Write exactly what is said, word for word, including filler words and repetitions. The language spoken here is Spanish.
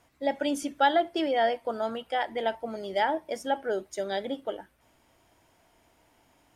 La principal actividad económica de la comunidad es la producción agrícola.